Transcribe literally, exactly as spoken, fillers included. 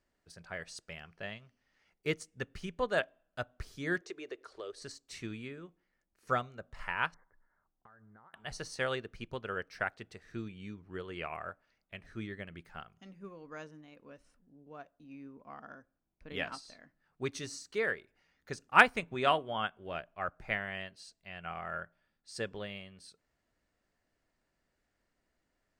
this entire spam thing, it's the people that appear to be the closest to you from the past are not necessarily the people that are attracted to who you really are and who you're going to become. And who will resonate with what you are putting yes. out there. Which is scary. Because I think we all want what our parents and our siblings